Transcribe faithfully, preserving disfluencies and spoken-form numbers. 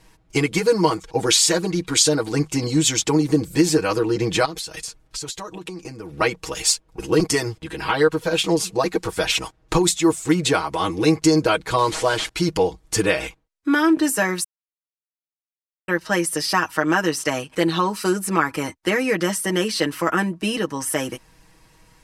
In a given month, over seventy percent of LinkedIn users don't even visit other leading job sites. So start looking in the right place. With LinkedIn, you can hire professionals like a professional. Post your free job on linkedin dot com slash people today. Mom deserves a better place to shop for Mother's Day than Whole Foods Market. They're your destination for unbeatable savings.